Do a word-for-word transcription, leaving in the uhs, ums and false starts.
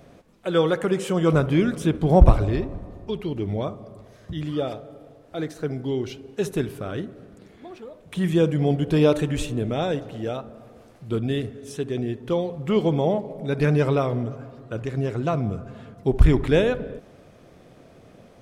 Alors, la collection Young Adult, c'est pour en parler. Autour de moi, il y a à l'extrême gauche Estelle Faye, bonjour, qui vient du monde du théâtre et du cinéma et qui a donné ces derniers temps deux romans, La dernière lame, La dernière lame au Pré au Clair.